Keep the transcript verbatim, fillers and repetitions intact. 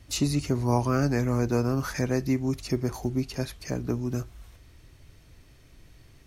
چیزی که واقعا ارائه دادم خردی بود که به خوبی کسب کرده بودم.